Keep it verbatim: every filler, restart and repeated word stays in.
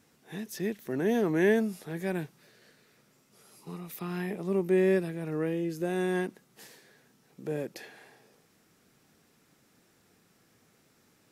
that's it for now, man. I gotta modify it a little bit. I gotta raise that. But